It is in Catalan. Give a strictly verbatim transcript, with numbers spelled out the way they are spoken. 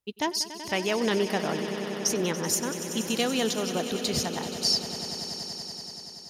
Traieu una mica d'oli, si n'hi ha massa, i tireu-hi els ous batuts i salats.